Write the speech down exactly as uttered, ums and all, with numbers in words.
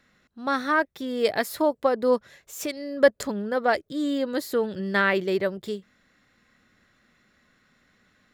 ꯃꯍꯥꯛꯀꯤ ꯑꯁꯣꯛꯄ ꯑꯗꯨ ꯁꯤꯟꯕ ꯊꯨꯡꯅꯕ ꯏ ꯑꯃꯁꯨꯡ ꯅꯥꯏ ꯂꯩꯔꯝꯈꯤ꯫